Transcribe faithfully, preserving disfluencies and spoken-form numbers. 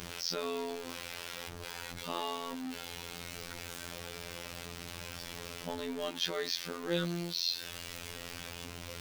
So, um, only one choice for rims.